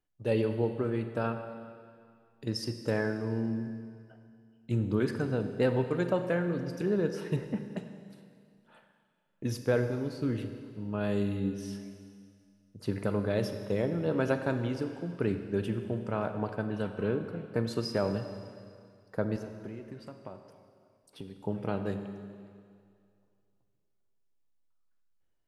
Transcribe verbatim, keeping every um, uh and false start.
Daí eu vou aproveitar esse terno em dois casamentos. É, eu vou aproveitar o terno dos três eventos. Espero que eu não suje, mas eu tive que alugar esse terno, né? Mas a camisa eu comprei. Daí eu tive que comprar uma camisa branca, camisa social, né? Camisa preta e o sapato. Tive que comprar daí.